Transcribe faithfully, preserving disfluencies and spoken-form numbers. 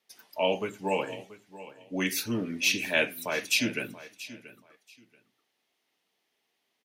Albert Roy, with whom she had five children.